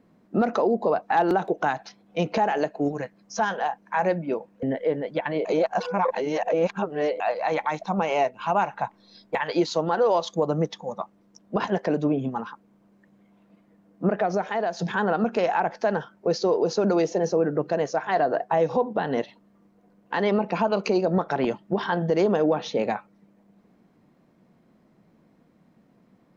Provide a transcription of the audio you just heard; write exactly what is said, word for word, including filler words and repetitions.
marka ugu kooba Allah ku qaat in kaar alla ku hurad saan carabiyo yani asra ay ay ay tamayeen habarka yani iyo Soomaalidu waa isku wada midkooda wax la kala duwan yihiin malaha marka saxayra subhanallah markay aragtana way soo way soo dhaweysanaysaa way dhokanaysaa saxayrada I hope banner anay marka hadalkayga ma qariyo waxaan dareemay waa sheegaa